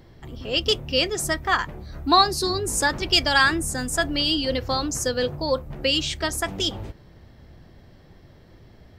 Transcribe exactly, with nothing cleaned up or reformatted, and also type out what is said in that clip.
है कि केंद्र सरकार मॉनसून सत्र के दौरान संसद में यूनिफॉर्म सिविल कोड पेश कर सकती है।